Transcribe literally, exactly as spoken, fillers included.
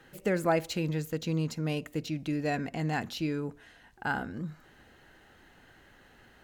if there's life changes that you need to make, that you do them, and that you um,